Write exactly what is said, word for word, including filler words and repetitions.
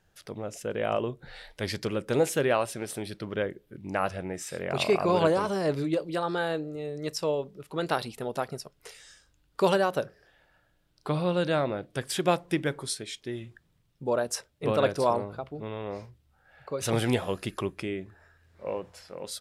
v tomhle seriálu. Takže tohle, tenhle seriál si myslím, že to bude nádherný seriál. Počkej, koho hledáte? To... Uděláme něco v komentářích, nebo tak něco. Koho hledáte? Koho hledáme? Tak třeba typ jako seš ty. Borec, intelektuál, no, chápu. No, no, no. Samozřejmě holky, kluky od